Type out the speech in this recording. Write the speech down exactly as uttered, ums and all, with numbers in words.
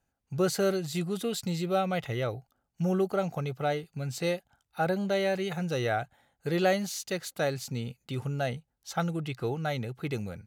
बोसोर जिगुजौ स्निजिबा मायथाइयाव, मुलुग रांख'निफ्राय मोनसे आरोंदायारि हानजाया रिलायेन्स टेक्सटाइल्सनि दिहुन्नाय सानगुदिखौ नायनो फैदोंमोन।